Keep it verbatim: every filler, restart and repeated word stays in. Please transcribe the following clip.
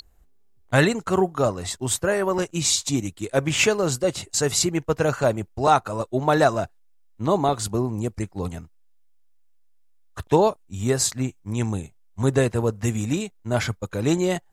Алинка ругалась, устраивала истерики, обещала сдать со всеми потрохами, плакала, умоляла, но Макс был непреклонен. Кто, если не мы? Мы до этого довели наше поколение